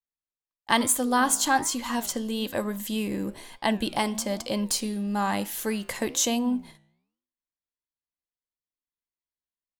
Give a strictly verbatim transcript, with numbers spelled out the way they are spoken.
And it's the last chance you have to leave a review and be entered into my free coaching